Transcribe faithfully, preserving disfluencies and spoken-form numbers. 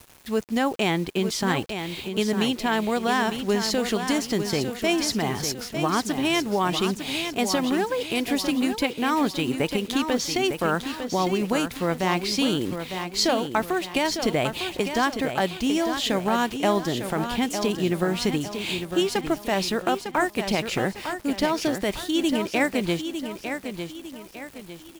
with no end in with sight. No end in, in the meantime, we're left meantime, with social we're distancing, with social face distancing, masks, face lots, masks of hand washing, lots of hand and some really interesting new technology that can keep us safer while we wait for a vaccine. So, our first guest so today first is Doctor Adil Sharag Eldon from Kent State University. He's a professor of architecture who tells us that heating and air conditioning